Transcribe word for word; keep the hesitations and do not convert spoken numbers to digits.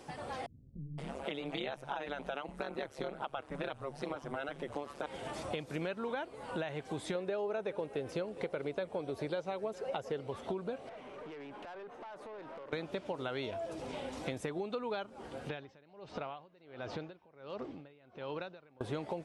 El INVIAS adelantará un plan de acción a partir de la próxima semana que consta, en primer lugar, la ejecución de obras de contención que permitan conducir las aguas hacia el Bosculver y evitar el paso del torrente por la vía. En segundo lugar, realizaremos los trabajos de nivelación del corredor mediante obras de remoción con